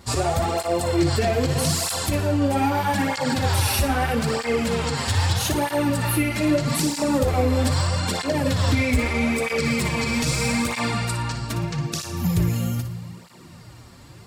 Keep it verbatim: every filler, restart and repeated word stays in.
So there is still light that's shining, shine till tomorrow, let it be.